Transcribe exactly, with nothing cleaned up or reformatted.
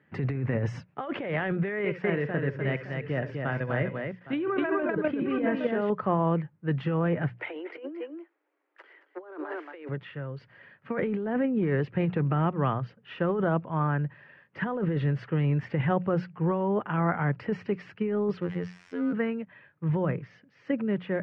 to do this. Okay, I'm very excited for this next guest, by the way. Do you remember the P B S show called The Joy of Painting? One of my favorite shows. For eleven years, painter Bob Ross showed up on television screens to help us grow our artistic skills with his soothing voice, signature